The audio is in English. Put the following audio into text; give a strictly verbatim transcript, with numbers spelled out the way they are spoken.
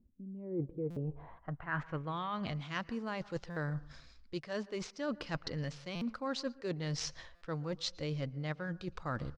He married Beauty and passed a long and happy life with her, because they still kept in the same course of goodness from which they had never departed.